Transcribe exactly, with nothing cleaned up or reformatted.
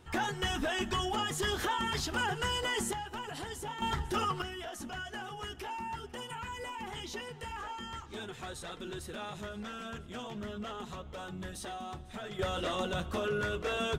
كان في قوة خشمه من السفر حساب توم يسبله والكود عليه شدها ينحسب لسلاح من يوم ما حب النساء حيا له كل بك